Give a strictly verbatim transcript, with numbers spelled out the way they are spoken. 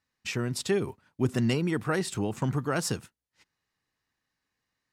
Insurance too, with the Name Your Price tool from Progressive.